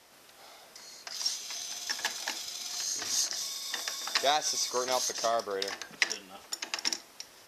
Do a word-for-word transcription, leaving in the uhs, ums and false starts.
Gas is squirting out the carburetor.